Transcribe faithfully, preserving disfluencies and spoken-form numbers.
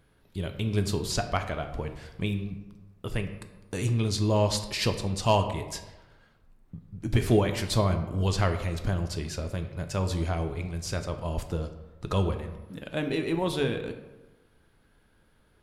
you know, England sort of sat back at that point. I mean, I think England's last shot on target before extra time was Harry Kane's penalty. So I think that tells you how England set up after the goal went in. Yeah, um, it, it was a